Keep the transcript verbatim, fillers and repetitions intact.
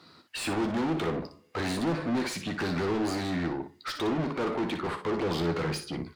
Сегодня утром президент Мексики Кальдерон заявил, что рынок наркотиков продолжает расти.